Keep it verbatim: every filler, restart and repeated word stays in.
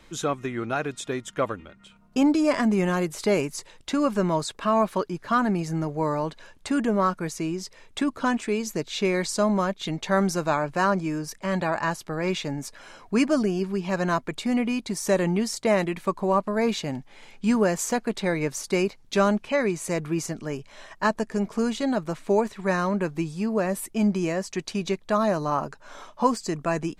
of the United States government. India and the United States, two of the most powerful economies in the world, two democracies, two countries that share so much in terms of our values and our aspirations, we believe we have an opportunity to set a new standard for cooperation, U S Secretary of State John Kerry said recently at the conclusion of the fourth round of the U S India Strategic Dialogue, hosted by the